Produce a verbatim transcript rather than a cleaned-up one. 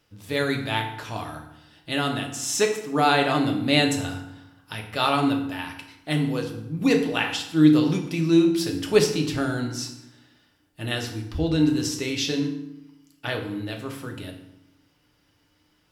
very back car. And on that sixth ride on the Manta, I got on the back and was whiplashed through the loop-de-loops and twisty turns. And as we pulled into the station, I will never forget